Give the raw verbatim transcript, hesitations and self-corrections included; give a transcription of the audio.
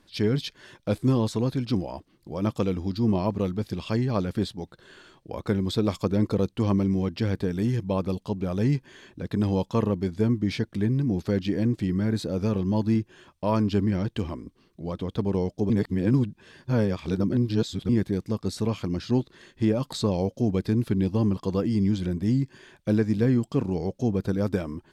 تشيرش أثناء صلاة الجمعة، ونقل الهجوم عبر البث الحي على فيسبوك. وكان المسلح قد أنكر التهم الموجهة إليه بعد القبض عليه، لكنه أقر بالذنب بشكل مفاجئ في مارس آذار الماضي عن جميع التهم، وتعتبر عقوبة من هاي حلم أنجز نية إطلاق السراح المشروط هي أقصى عقوبة في النظام القضائي النيوزيلندي الذي لا يقر عقوبة الإعدام.